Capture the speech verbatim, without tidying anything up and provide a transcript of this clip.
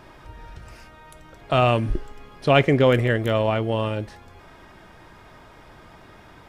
Um, so I can go in here and go, I want